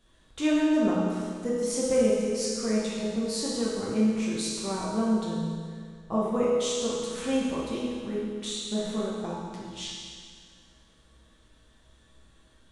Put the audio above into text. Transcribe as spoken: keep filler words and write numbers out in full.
During the month, the Disabilities created a considerable interest throughout London, of which Doctor Fleabody reaped the full advantage.